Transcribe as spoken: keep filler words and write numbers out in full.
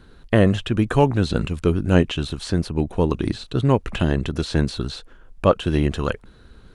And to be cognizant of the natures of sensible qualities does not pertain to the senses, but to the intellect.